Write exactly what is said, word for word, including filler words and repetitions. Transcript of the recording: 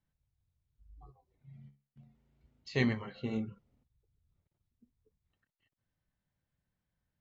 Sí, me imagino.